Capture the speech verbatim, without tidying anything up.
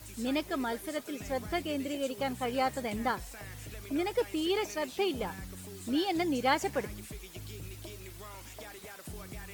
നിനക്ക് മത്സരത്തിൽ ശ്രദ്ധ കേന്ദ്രീകരിക്കാൻ കഴിയാത്തത് എന്താ? നിനക്ക് തീരെ ശ്രദ്ധയില്ല. നീ എന്നെ നിരാശപ്പെടുത്തി.